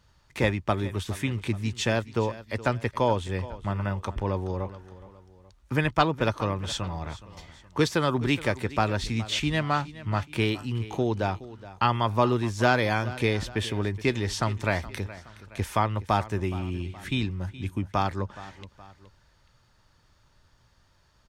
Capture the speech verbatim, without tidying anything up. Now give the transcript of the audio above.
che vi parlo di questo film che di certo è tante cose ma non è un capolavoro. Ve ne parlo per la colonna sonora. Questa è una rubrica che parla sì di cinema ma che in coda ama valorizzare anche spesso e volentieri le soundtrack che fanno parte dei film di cui parlo.